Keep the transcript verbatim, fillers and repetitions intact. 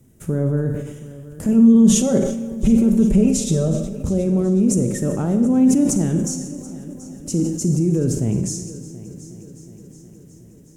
forever cut them a little short. Pick up the pace, Jill. Play more music. So I'm going to attempt to, to do those things.